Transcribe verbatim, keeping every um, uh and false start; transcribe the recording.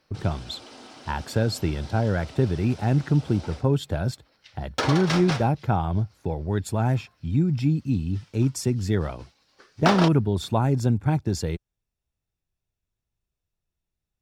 outcomes. Access the entire activity and complete the post-test at peerview.com forward slash UGE eight sixty. Downloadable slides and practice aids